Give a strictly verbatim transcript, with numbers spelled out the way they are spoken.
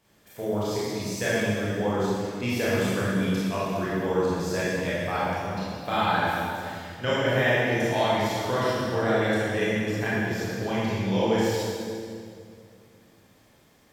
four sixty-seven and three quarters. December spring wheat up three quarters and setting at five twenty-five. Note ahead is August crush report out yesterday. It was kind of disappointing. Lowest